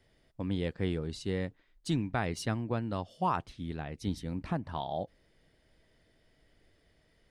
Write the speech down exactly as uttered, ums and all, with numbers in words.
我们也可以有一些敬拜相关的话题来进行探讨。